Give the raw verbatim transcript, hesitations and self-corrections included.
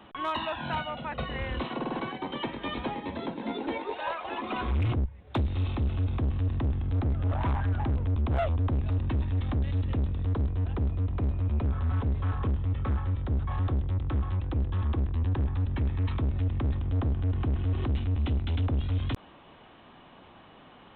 Non lo stavo facendo.